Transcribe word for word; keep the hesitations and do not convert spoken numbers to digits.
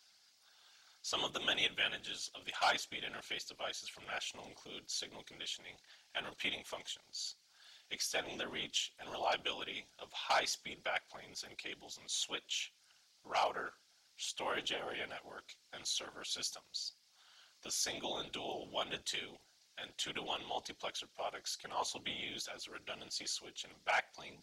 Some of the many advantages of the high-speed interface devices from National include signal conditioning and repeating functions, extending the reach and reliability of high-speed backplanes and cables in switch, router, storage area network, and server systems. The single and dual one to two and two to one multiplexer products can also be used as a redundancy switch in backplane